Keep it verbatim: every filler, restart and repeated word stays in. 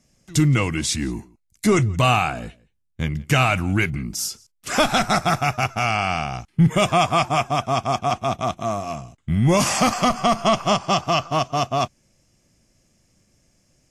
to notice you. Goodbye, and God riddance. Ha ha ha ha ha ha! Ha ha ha ha ha ha!